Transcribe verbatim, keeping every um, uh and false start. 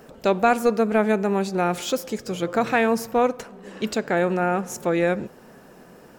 To bardzo dobra wiadomość dla wszystkich, którzy kochają sport i czekają na swoje